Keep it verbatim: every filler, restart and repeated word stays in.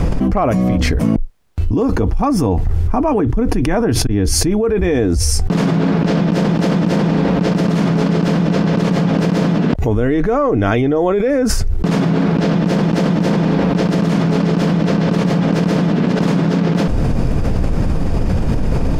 Product feature. Look, a puzzle. How about we put it together so you see what it is? Well, there you go. Now you know what it is.